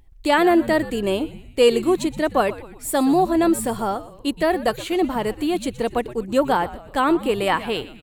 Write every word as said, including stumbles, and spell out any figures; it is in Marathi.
त्यानंतर तिने तेलगू चित्रपट संमोहनमसह इतर दक्षिण भारतीय चित्रपट उद्योगात काम केले आहे.